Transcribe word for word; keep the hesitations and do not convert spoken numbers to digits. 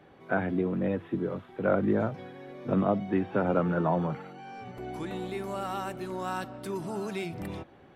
أهلي وناسي بأستراليا لنقضي سهرة من العمر. كل وعد وعدتهولك